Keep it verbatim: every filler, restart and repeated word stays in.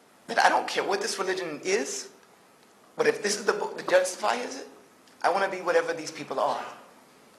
that I don't care what this religion is, but if this is the book that justifies it, I want to be whatever these people are.